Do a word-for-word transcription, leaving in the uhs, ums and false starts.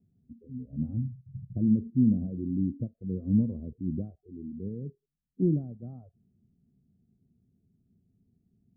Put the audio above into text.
نعم المسكينة هذه اللي تقضي عمرها في داخل البيت ولادات